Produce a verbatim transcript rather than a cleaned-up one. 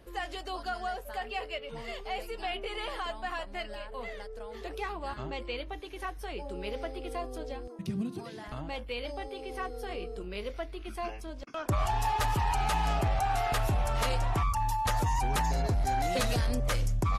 साजिद होगा हुआ उसका क्या करे? ऐसे बैठे रहे हाथ पे हाथ धर के। तो क्या हुआ? मैं तेरे पति के साथ सोई, तू मेरे पति के साथ सो जा। क्या बोला तूने? मैं तेरे पति के साथ सोई, तू मेरे पति के साथ सो जा। Gigante